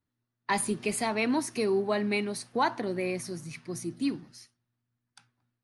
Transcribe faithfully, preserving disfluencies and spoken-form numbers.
Así que sabemos que hubo al menos cuatro de esos dispositivos.